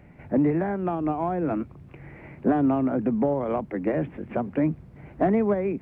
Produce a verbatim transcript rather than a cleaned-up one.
And he landed on the island, landed on the boil up, I guess, or something. Anyway,